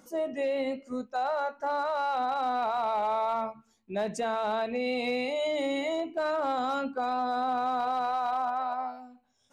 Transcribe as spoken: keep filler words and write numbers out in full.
से देखता था, न जाने कहाँ का।